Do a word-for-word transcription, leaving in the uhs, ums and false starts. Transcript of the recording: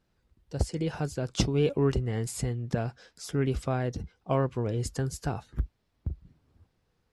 The city has a tree ordinance and a certified arborist on staff.